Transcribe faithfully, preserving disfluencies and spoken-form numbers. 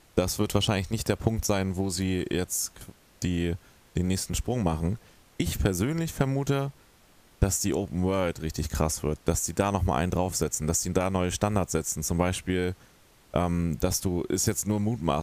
das wird wahrscheinlich nicht der Punkt sein, wo sie jetzt die, den nächsten Sprung machen. Ich persönlich vermute, dass die Open World richtig krass wird, dass die da nochmal einen draufsetzen, dass die da neue Standards setzen, zum Beispiel, ähm, dass du, ist jetzt nur Mutmaß,